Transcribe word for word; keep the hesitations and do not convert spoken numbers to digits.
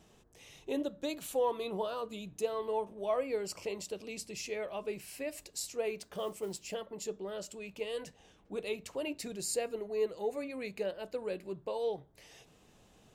In the Big Four, meanwhile, the Del Norte Warriors clinched at least a share of a fifth straight conference championship last weekend with a twenty-two to seven win over Eureka at the Redwood Bowl.